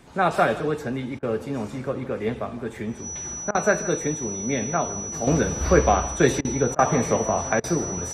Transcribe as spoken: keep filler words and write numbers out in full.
那再来就会成立一个金融机构、一个联防、一个群组。那在这个群组里面，那我们同仁会把最新的一个诈骗手法，还是我们